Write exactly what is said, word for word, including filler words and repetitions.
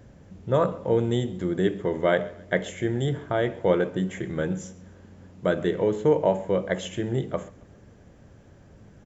Not only do they provide extremely high quality treatments, but they also offer extremely affordable